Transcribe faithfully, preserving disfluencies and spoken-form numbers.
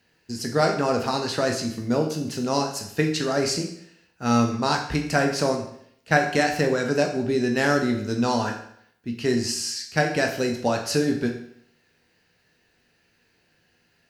It's a great night of harness racing from Melton tonight. It's a feature racing. Um, Mark Pitt takes on Kate Gath, however. That will be the narrative of the night because Kate Gath leads by two, but